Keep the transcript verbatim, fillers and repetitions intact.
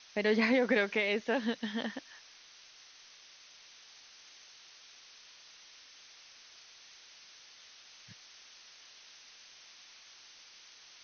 Pero ya yo creo que eso.